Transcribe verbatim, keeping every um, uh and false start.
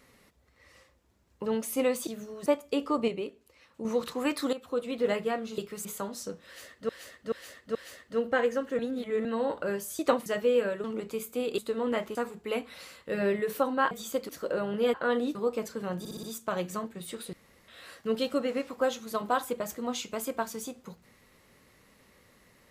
Donc c'est le site, vous faites Éco-Bébé, où vous retrouvez tous les produits de la gamme et que c'est Essence. Donc, donc, donc, donc par exemple le mini le Mans, euh, si vous avez euh, l'ongle le tester et justement Naté, ça vous plaît, euh, le format dix-sept litres, euh, on est à un litre quatre-vingt-dix par exemple sur ce. Donc Éco-Bébé, pourquoi je vous en parle, c'est parce que moi je suis passée par ce site pour